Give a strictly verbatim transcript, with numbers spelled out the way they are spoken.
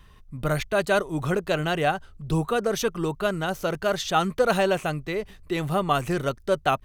भ्रष्टाचार उघड करणाऱ्या धोकादर्शक लोकांना सरकार शांत राहायला सांगते तेव्हा माझे रक्त तापते.